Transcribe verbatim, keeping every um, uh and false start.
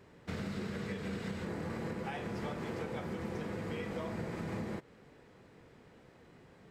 einundzwanzig, ca. fünf Zentimeter.